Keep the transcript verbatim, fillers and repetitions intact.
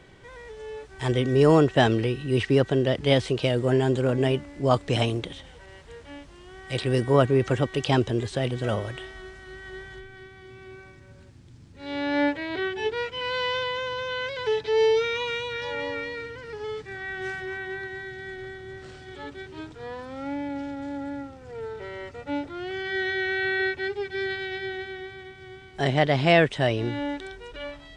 And in my own family used to be up in the dressing care going on the road and I'd walk behind it. Actually we go out and we put up the camp on the side of the road. I had a hair time